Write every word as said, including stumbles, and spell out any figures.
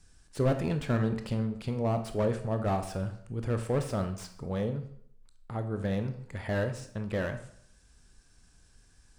So at the interment came King Lot's wife Margasa with her four sons, Gawain, Agravain, Gaheris, and Gareth.